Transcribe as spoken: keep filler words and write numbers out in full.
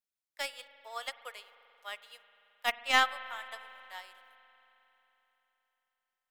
കയ്യിൽ ഓലക്കുടയും വടിയും കട്യാവും കാണ്ഡവും ഉണ്ടായിരുന്നു.